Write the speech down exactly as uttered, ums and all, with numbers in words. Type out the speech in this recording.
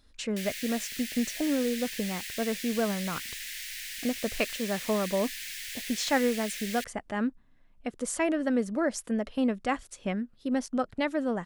pictures that he must be continually looking at, whether he will or not. And if the pictures are horrible, if he shudders as he looks at them, if the sight of them is worse than the pain of death to him, he must look nevertheless.